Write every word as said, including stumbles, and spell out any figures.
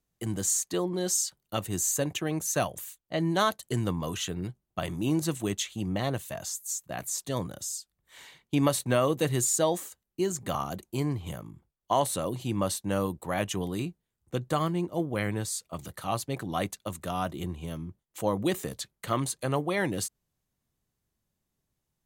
in the stillness of his centering self, and not in the motion by means of which he manifests that stillness. He must know that his self is God in him. Also, he must know gradually the dawning awareness of the cosmic light of God in him, for with it comes an awareness